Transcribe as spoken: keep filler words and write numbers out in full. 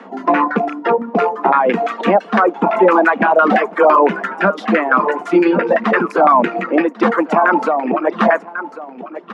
I can't fight the feeling, I gotta let go. Touchdown, see me in the end zone, in a different time zone. Wanna catch time zone, wanna catch